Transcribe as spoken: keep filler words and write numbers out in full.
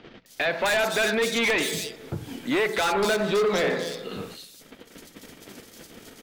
F I R दर्ज नहीं की गई, ये कानूनन जुर्म है।